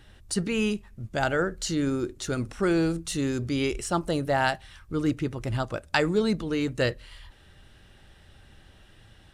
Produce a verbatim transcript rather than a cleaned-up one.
to be better, to to improve, to be something that really people can help with. I really believe that